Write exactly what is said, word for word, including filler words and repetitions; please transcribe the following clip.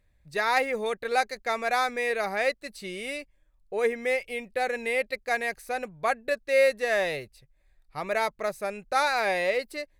जाहि होटलक कमरामे रहैत छी ओहिमे इंटरनेट कनेक्शन बड्ड तेज अछि। हमरा प्रसन्नता अछि